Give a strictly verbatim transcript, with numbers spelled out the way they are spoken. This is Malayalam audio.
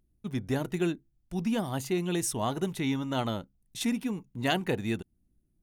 വിദ്യാർത്ഥികൾ പുതിയ ആശയങ്ങളെ സ്വാഗതം ചെയ്യുമെന്നാണ് ശരിക്കും ഞാൻ കരുതിയത്.